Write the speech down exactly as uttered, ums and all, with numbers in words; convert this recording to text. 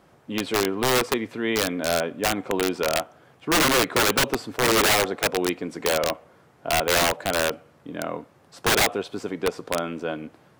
user Lewis eighty-three and uh, Jan Kaluza. It's really, really cool. They built this in forty-eight hours a couple weekends ago. Uh, they all kind of, you know, split out their specific disciplines and